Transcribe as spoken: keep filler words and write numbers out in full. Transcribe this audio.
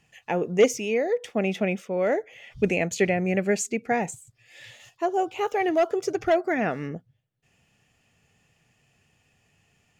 out this year, twenty twenty-four, with the Amsterdam University Press. Hello, Catherine, and welcome to the program.